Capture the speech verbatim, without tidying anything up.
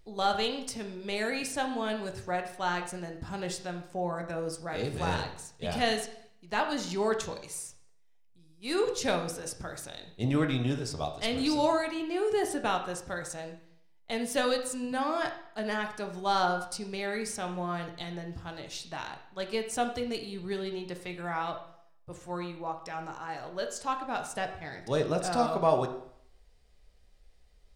loving to marry someone with red flags and then punish them for those red Amen. flags. Yeah. Because that was your choice. You chose this person. And you already knew this about this and person. And you already knew this about this person. And so it's not an act of love to marry someone and then punish that. Like, it's something that you really need to figure out before you walk down the aisle. Let's talk about step parenting. Wait, let's oh. talk about what